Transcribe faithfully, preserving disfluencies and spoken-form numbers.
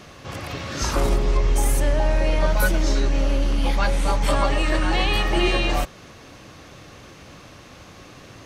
Paano, paano, paano, paano,